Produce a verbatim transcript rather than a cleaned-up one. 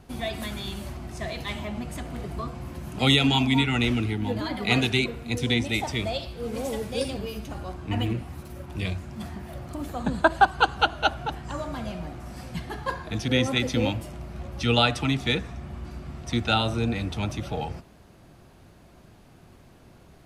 Write my name. So if I have mixed up with the book. Oh yeah, Mom, we need our name on here, Mom. You know, the and the date, and today's date too. Date, we mix up date and we're in trouble. Mm-hmm. I mean, yeah. Who's for who? I want my name on. And today's date too, Mom. July twenty-fifth, two thousand twenty-four.